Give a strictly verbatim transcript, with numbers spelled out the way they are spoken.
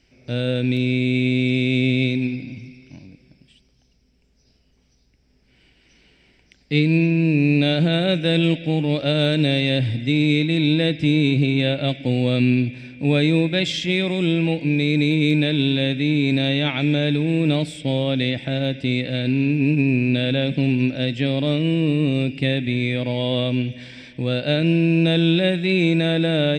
آمين. إن هذا القرآن يهدي للتي هي أقوم ويبشر المؤمنين الذين يعملون الصالحات أن لهم أجرا كبيرا وأن الذين لا